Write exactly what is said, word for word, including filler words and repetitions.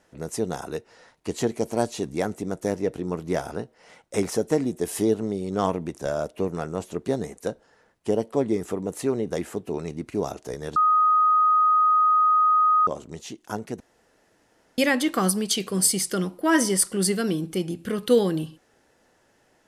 nazionale che cerca tracce di antimateria primordiale è il satellite Fermi in orbita attorno al nostro pianeta che raccoglie informazioni dai fotoni di più alta energia cosmici anche da... I raggi cosmici consistono quasi esclusivamente di protoni.